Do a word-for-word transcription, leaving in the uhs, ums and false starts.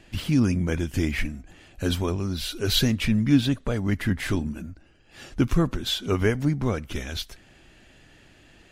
healing meditation, as well as Ascension music by Richard Schulman. The purpose of every broadcast